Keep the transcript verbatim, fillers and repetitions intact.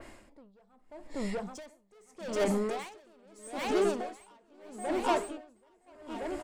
तो यहाँ पर तो यहाँ जस्टिस के लिए